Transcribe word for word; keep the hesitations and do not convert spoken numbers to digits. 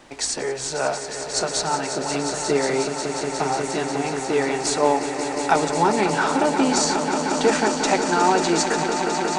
There's uh, subsonic wing theory, uh, thin wing theory, and so I was wondering, how do these different technologies